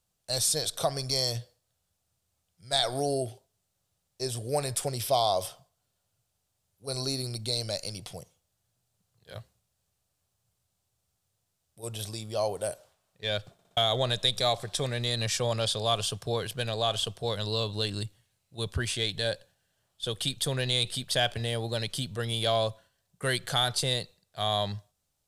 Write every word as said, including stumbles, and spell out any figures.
And since coming in, Matt Rule is one in twenty-five when leading the game at any point. Yeah. We'll just leave y'all with that. Yeah. Uh, I want to thank y'all for tuning in and showing us a lot of support. It's been a lot of support and love lately. We appreciate that. So keep tuning in, keep tapping in. We're going to keep bringing y'all great content. Um,